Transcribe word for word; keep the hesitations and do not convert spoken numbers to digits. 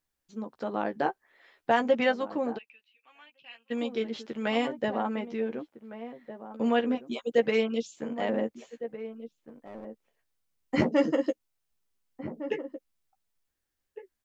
noktalarda. Ben de biraz o konuda kötüyüm ama kendimi geliştirmeye ama devam kendimi ediyorum. Geliştirmeye devam Umarım ediyorum. hediyemi de beğenirsin. Umarım evet. Hediyemi de beğenirsin. Evet.